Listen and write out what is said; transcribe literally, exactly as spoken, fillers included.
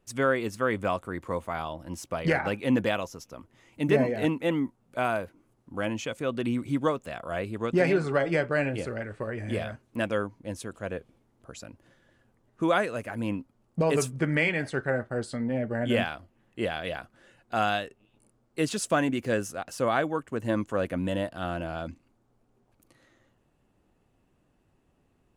It's very it's very Valkyrie profile inspired, yeah. like in the battle system. And didn't yeah, yeah. and, and uh, Brandon Sheffield did he he wrote that, right? He wrote. Yeah, he was the right. Yeah, Brandon's yeah. the writer for it. Yeah, yeah, yeah. yeah. Another insert credit person, who I like. I mean, well, the the main insert credit person, yeah, Brandon. Yeah, yeah, yeah. Uh, it's just funny because so I worked with him for like a minute on. Uh,